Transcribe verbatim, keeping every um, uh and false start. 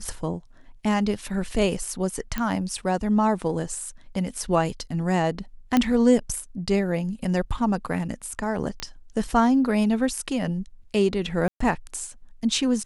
youthful, and if her face was at times rather marvelous in its white and red, and her lips daring in their pomegranate scarlet, the fine grain of her skin aided her effects, and she was